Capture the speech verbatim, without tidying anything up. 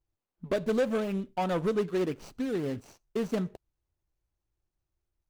but delivering on a really great experience is important.